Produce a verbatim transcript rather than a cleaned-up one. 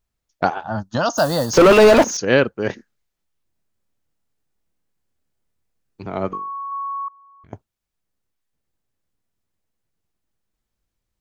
Ah, yo no sabía, yo solo leía la suerte. No,